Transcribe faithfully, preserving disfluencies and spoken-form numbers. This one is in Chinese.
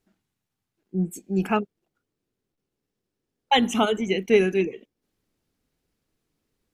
你你看漫长的季节，对的对的，